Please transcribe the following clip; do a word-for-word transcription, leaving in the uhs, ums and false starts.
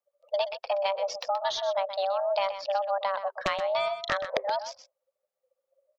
liegt in der historischen Region der Sloboda Ukraine am Fluss